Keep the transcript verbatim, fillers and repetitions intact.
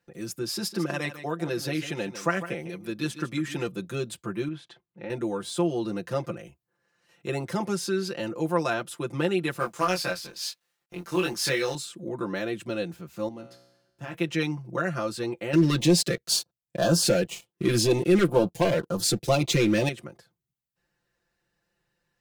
is the systematic organization and tracking of the distribution of the goods produced and or sold in a company. It encompasses and overlaps with many different processes, including sales, order management and fulfillment, packaging, warehousing, and logistics. As such, it is an integral part of supply chain management.